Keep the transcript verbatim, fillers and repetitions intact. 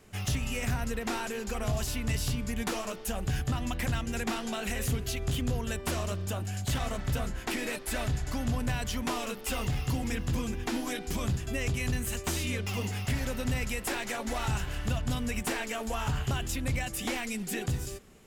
지혜 하늘에 말을 걸어 신의 시비를 걸었던 막막한 앞날에 막말해 솔직히 몰래 떨었던 철없던 그랬던 꿈은 아주 멀었던 꿈일 뿐 무일 뿐 내게는 사치일 뿐 그러던 내게 다가와 너, 넌 내게 다가와 마치 내가 태양인 듯